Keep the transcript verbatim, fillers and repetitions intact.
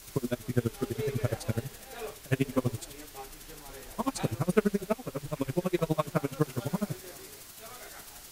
Put that together for the impact center. And he goes, awesome, how's everything going? I'm like, well, you know, a lot of time in terms of why.